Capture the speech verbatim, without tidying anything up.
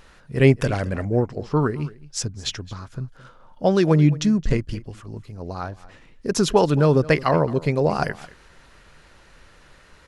"It ain't that I'm in a mortal hurry," said Mister Boffin. "Only when you do pay people for looking alive, it's as well to know that they are looking alive."